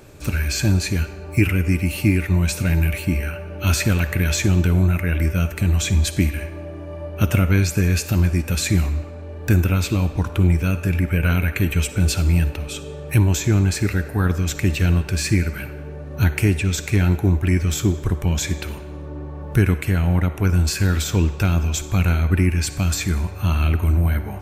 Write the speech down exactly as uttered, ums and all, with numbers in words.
nuestra esencia y redirigir nuestra energía hacia la creación de una realidad que nos inspire. A través de esta meditación, tendrás la oportunidad de liberar aquellos pensamientos, emociones y recuerdos que ya no te sirven, aquellos que han cumplido su propósito, pero que ahora pueden ser soltados para abrir espacio a algo nuevo.